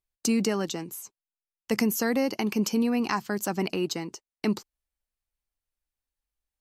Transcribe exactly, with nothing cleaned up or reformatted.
Due diligence. The concerted and continuing efforts of an agent, employee,